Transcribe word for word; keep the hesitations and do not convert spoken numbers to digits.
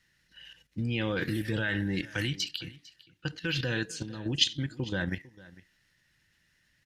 Неолиберальные политики подтверждаются научными кругами.